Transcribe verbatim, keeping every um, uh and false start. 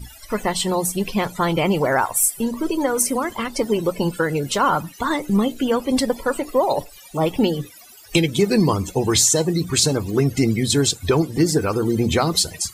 Professionals you can't find anywhere else, including those who aren't actively looking for a new job, but might be open to the perfect role, like me. In a given month, over seventy percent of LinkedIn users don't visit other leading job sites.